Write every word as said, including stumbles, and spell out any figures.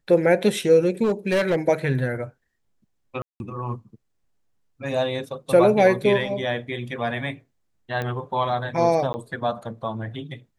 तो मैं तो श्योर हूँ कि वो प्लेयर लंबा खेल जाएगा। जरूर। नहीं यार, ये सब तो चलो बातें भाई होती तो। रहेंगी आईपीएल के बारे में। यार मेरे को कॉल आ रहा है दोस्त का, हाँ। उससे बात करता हूँ मैं, ठीक है।